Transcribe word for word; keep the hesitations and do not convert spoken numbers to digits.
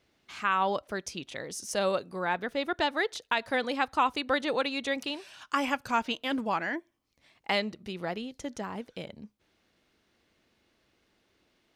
How for teachers. So grab your favorite beverage. I currently have coffee. Bridget, what are you drinking? I have coffee and water. And be ready to dive in.